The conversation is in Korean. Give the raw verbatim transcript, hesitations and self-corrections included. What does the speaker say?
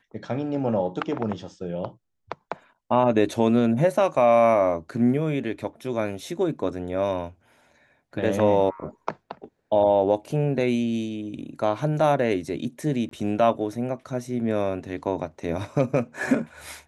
강희님은 어떻게 보내셨어요? 아, 네, 저는 회사가 금요일을 격주간 쉬고 있거든요. 네. 그래서, 어, 워킹데이가 한 달에 이제 이틀이 빈다고 생각하시면 될 것 같아요.